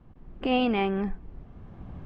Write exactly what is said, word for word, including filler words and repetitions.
gaining